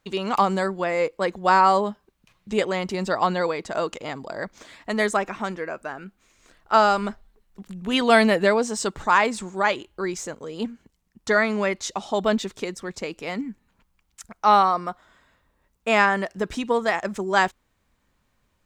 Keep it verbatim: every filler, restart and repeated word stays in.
leaving on their way, like while the Atlanteans are on their way to Oak Ambler, and there's like a hundred of them. Um, we learned that there was a surprise rite recently, during which a whole bunch of kids were taken. Um, and the people that have left